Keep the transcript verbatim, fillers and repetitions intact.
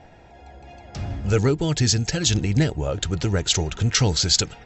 The robot is intelligently networked with the Rexroth control system.